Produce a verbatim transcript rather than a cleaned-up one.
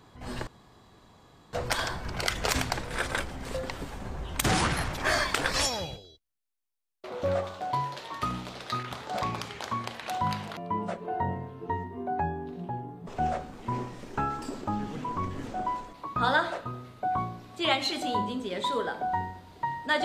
好了，既然事情已经结束了。